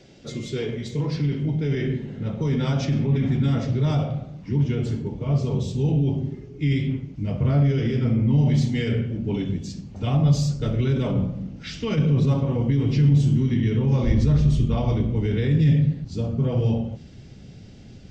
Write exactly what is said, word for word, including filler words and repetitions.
Su se istrošili putevi na koji način voditi naš grad, Đurđevac je pokazao slogu i napravio je jedan novi smjer u politici. Danas kad gledamo što je to zapravo bilo, čemu su ljudi vjerovali i zašto su davali povjerenje, zapravo